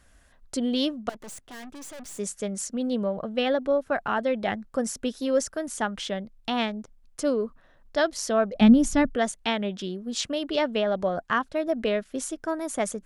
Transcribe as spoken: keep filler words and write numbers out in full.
to live but a scanty subsistence minimum available for other than conspicuous consumption, and two. To absorb any surplus energy which may be available after the bare physical necessities